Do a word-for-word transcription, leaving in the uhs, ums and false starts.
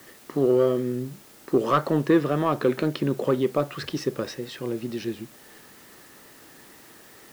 pour, euh, pour raconter vraiment à quelqu'un qui ne croyait pas tout ce qui s'est passé sur la vie de Jésus.